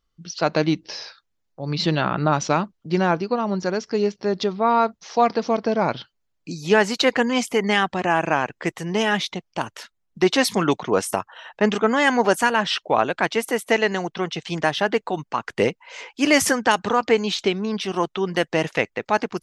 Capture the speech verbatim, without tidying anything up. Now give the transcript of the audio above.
satelit, o misiune a NASA. Din articol am înțeles că este ceva foarte, foarte rar. Ea zice că nu este neapărat rar, cât neașteptat. De ce spun lucrul ăsta? Pentru că noi am învățat la școală că aceste stele neutronice, fiind așa de compacte, ele sunt aproape niște mingi rotunde perfecte, poate